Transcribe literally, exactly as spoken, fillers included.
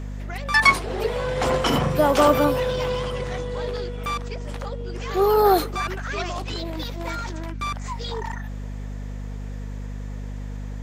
Go, go, go. Oh.